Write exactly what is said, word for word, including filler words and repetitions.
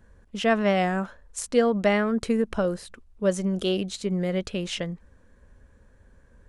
Javert, still bound to the post, was engaged in meditation.